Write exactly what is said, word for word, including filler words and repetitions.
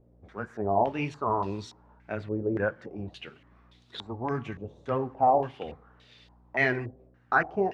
Let's sing all these songs as we lead up to Easter, because the words are just so powerful. And I can't